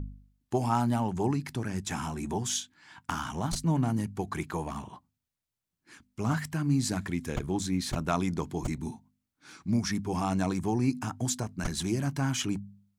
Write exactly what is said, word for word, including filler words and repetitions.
Poháňal voly, ktoré ťahali voz a hlasno na ne pokrikoval. Plachtami zakryté vozy sa dali do pohybu. Muži poháňali voly a ostatné zvieratá šli